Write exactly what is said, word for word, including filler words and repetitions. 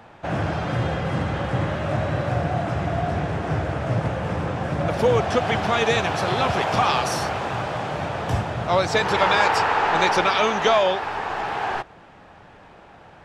The forward could be played in. It was a lovely pass. Oh, it's into the net, and it's an own goal.